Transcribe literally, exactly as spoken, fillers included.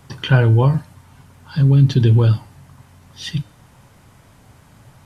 declared war, I went to the well. Sic